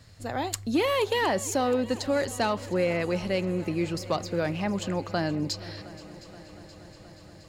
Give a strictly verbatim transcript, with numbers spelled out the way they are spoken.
Is that right? Yeah, yeah. So the tour itself, we're, we're hitting the usual spots. We're going Hamilton, Auckland,